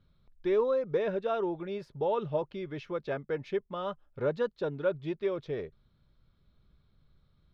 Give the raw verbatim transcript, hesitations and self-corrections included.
તેઓએ બે હજાર ઓગણીસ બોલ હોકી વિશ્વ ચેમ્પિયનશિપમાં રજત ચંદ્રક જીત્યો છે.